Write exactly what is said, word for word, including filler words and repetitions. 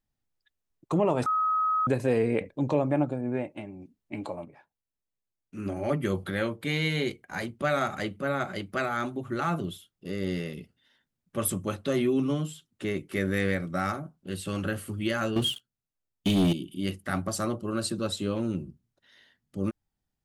¿Cómo lo ves desde un colombiano que vive en, en Colombia? No, yo creo que hay para, hay para, hay para ambos lados. Eh, por supuesto, hay unos que, que de verdad eh, son refugiados y, y están pasando por una situación